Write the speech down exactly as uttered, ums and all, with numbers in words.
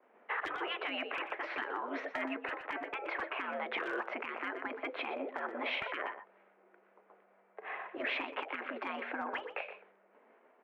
And what you do, you pick the sloes and you put them into a Kellner jar together with the gin and the sugar. You shake it every day for a week.